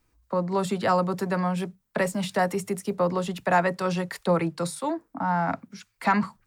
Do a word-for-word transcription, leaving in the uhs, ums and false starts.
podložiť, alebo teda môže presne štatisticky podložiť práve to, že ktorí to sú a kam